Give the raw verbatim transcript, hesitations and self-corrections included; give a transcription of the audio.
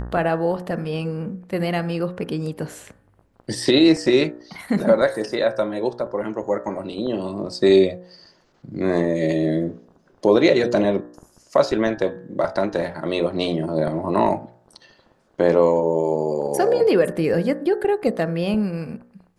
para vos también tener amigos pequeñitos. Sí, sí, la verdad que sí, hasta me gusta, por ejemplo, jugar con los niños, sí. Eh, podría yo tener fácilmente bastantes amigos niños, digamos, ¿no? Son bien Pero divertidos. Yo, yo creo que también.